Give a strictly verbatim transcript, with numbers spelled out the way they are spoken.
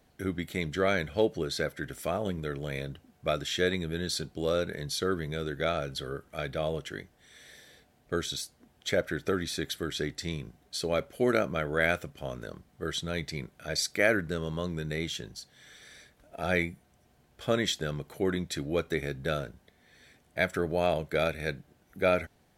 who became dry and hopeless after defiling their land by the shedding of innocent blood and serving other gods, or idolatry. Verses chapter thirty-six, verse eighteen. So I poured out my wrath upon them. Verse nineteen. I scattered them among the nations. I punished them according to what they had done. After a while, God had God